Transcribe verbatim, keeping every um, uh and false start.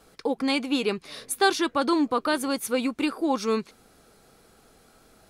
окна и двери. Старшая по дому показывает свою прихожую.